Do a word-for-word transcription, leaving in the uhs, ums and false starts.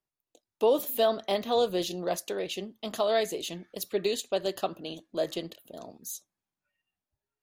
Both film and television restoration and colorization is produced by the company Legend Films.